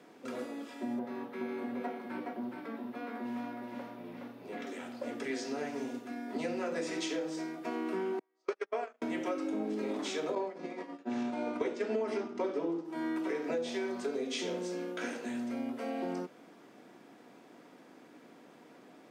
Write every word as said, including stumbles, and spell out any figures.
Ни клятв, ни признаний не надо сейчас. Судьба неподкупный чиновник, быть может, падут предначертанный час. Корнет.